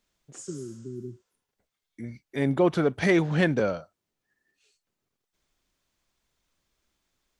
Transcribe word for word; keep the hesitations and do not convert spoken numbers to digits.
and go to the pay window.